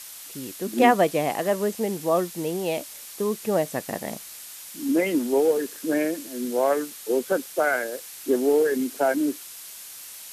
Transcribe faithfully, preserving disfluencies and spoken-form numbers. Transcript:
थी, तो क्या वजह है? अगर वो इसमें इन्वॉल्व नहीं है तो वो क्यों ऐसा कर रहे हैं? नहीं, वो इसमें इन्वॉल्व हो सकता है कि वो इंसानी